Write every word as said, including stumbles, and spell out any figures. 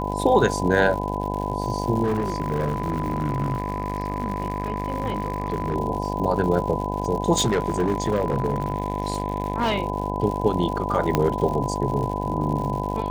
そうですね。おすすめですね。うん。一回行ってみないと。と思います。まあでもやっぱその都市によって全然違うので、はい。どこに行くかにもよると思うんですけど、うん。